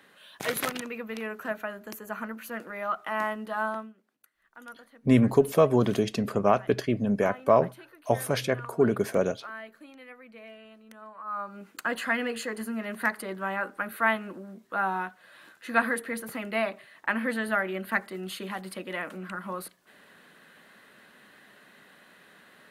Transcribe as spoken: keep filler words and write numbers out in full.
I just wanted to make a video to clarify that this is one hundred percent real and um, I'm not the type. Neben Kupfer wurde durch den privat betriebenen Bergbau auch verstärkt Kohle gefördert. I try to make sure it doesn't get infected. My my friend, uh, she got hers pierced the same day, and hers is already infected, and she had to take it out in her hose.